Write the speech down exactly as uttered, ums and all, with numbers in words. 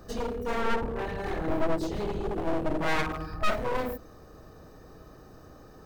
شئت ربنا من شيء